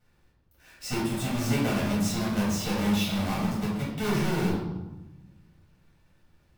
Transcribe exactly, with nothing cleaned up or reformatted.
C'est utilisé dans la médecine chirurgicale depuis toujours.